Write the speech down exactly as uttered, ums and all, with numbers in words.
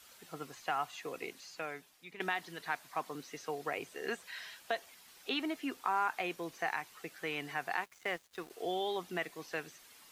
because of a staff shortage. So you can imagine the type of problems this all raises. But even if you are able to act quickly and have access to all of the medical service